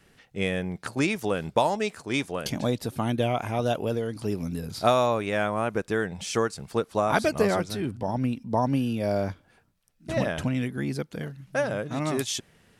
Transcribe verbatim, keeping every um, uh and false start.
in Cleveland, balmy Cleveland. Can't wait to find out how that weather in Cleveland is. Oh, yeah. Well, I bet they're in shorts and flip-flops. I bet they are, too. Balmy, balmy uh, yeah. twenty degrees up there. Yeah, I don't know. It's,